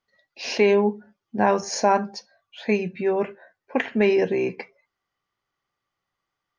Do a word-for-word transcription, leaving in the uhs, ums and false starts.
Lliw, Nawddsant, Rheibiwr, Pwllmeurig.